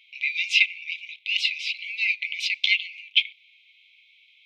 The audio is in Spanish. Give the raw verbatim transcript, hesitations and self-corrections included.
Vivencia en un mismo espacio sin un medio que no se quieren mucho.